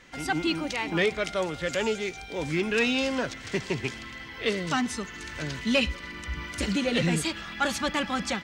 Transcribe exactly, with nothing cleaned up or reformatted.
सब ठीक हो जाएगा। नहीं करता हूँ सेठानी जी, वो गिन रही है ना। पाँच सौ ले, जल्दी ले ले पैसे और अस्पताल पहुँच जा।